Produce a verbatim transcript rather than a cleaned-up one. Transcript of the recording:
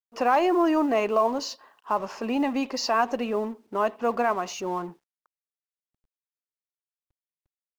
Trije miljoen Nederlanners hawwe ferline wike saterdejûn nei it programma sjoen.